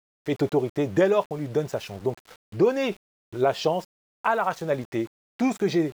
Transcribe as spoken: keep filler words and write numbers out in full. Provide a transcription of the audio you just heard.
fait autorité dès lors qu'on lui donne sa chance. Donc, donnez la chance à la rationalité. Tout ce que j'ai